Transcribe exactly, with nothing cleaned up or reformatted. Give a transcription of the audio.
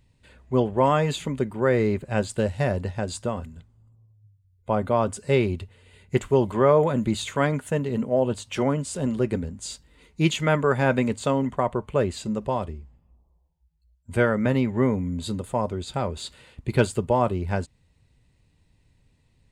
will rise from the grave as the head has done. By God's aid, it will grow and be strengthened in all its joints and ligaments, each member having its own proper place in the body. There are many rooms in the Father's house, because the body has